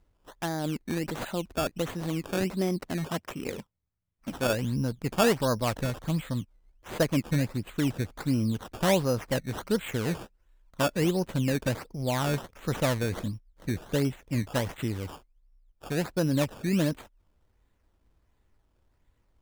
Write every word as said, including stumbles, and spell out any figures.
Um, we just hope that this is encouragement and help to you. Uh, and the, the title for our podcast comes from Second Timothy three fifteen, which tells us that the Scriptures are able to make us wise for salvation through faith in Christ Jesus. So we'll spend the next few minutes